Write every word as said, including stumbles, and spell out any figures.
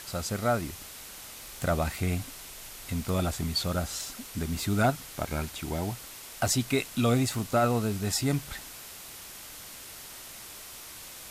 hacer radio. Trabajé en todas las emisoras de mi ciudad, Parral, Chihuahua. Así que lo he disfrutado desde siempre.